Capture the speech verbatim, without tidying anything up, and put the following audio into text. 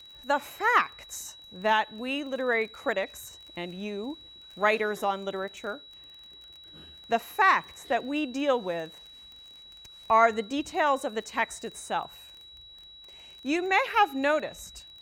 The facts that we literary critics, and you, writers on literature, the facts that we deal with are the details of the text itself. You may have noticed